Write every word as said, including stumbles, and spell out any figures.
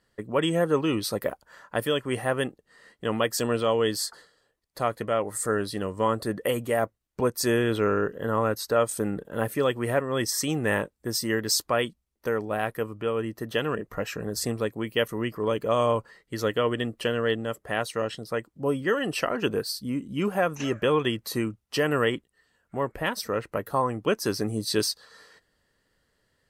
Like, what do you have to lose? Like, I, I feel like we haven't, you know, Mike Zimmer's always talked about for his, you know, vaunted A-gap blitzes or and all that stuff, and, and I feel like we haven't really seen that this year despite their lack of ability to generate pressure. And it seems like week after week we're like, oh, he's like, oh, we didn't generate enough pass rush. And it's like, well, you're in charge of this. You you have the ability to generate more pass rush by calling blitzes, and he's just